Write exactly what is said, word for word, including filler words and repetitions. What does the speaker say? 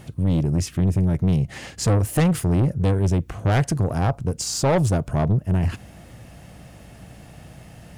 read, at least if you're anything like me. So thankfully, there is a practical app that solves that problem, and I